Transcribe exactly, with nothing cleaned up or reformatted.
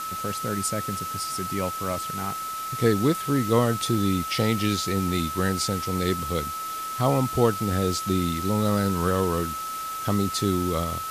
the first thirty seconds if this is a deal for us or not. Okay, with regard to the changes in the Grand Central neighborhood, how important has the Long Island Railroad coming to uh,